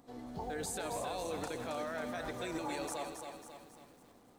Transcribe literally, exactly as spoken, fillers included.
There's stuff all over the car. I've had to clean the wheels off.